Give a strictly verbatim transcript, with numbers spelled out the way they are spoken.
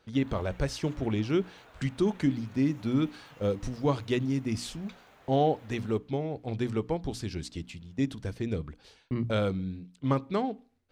lié par la passion pour les jeux, plutôt que l'idée de euh, pouvoir gagner des sous en développement, en développant pour ces jeux, ce qui est une idée tout à fait noble. Mmh. Euh, maintenant,